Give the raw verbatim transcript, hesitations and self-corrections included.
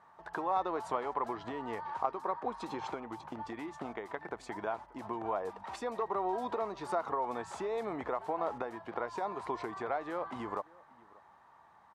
Откладывать свое пробуждение, а то пропустите что-нибудь интересненькое, как это всегда и бывает. Всем доброго утра, на часах ровно семь, у микрофона Давид Петросян, вы слушаете радио Европа.